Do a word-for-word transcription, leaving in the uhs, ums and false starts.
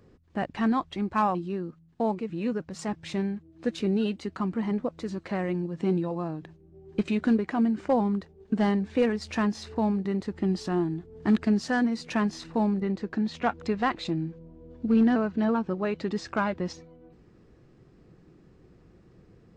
that cannot empower you, or give you the perception that you need to comprehend what is occurring within your world. If you can become informed, then fear is transformed into concern, and concern is transformed into constructive action. We know of no other way to describe this.